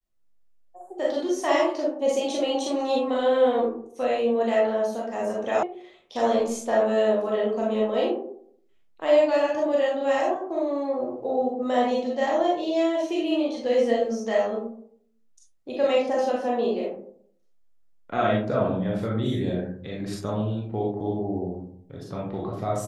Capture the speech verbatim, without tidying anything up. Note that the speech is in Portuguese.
Tá tudo certo. Recentemente minha irmã foi morar na sua casa própria, que ela antes estava morando com a minha mãe. Aí agora tá morando ela com o marido dela e a filhinha de dois anos dela. E como é que tá a sua família? Ah, então, minha família, eles estão um pouco, eles estão um pouco